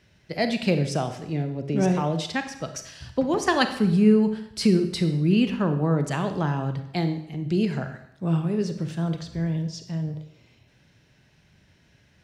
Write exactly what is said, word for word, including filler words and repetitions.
to educate herself, you know, with these right. college textbooks. But what was that like for you to to read her words out loud and, and be her? Wow, it was a profound experience. And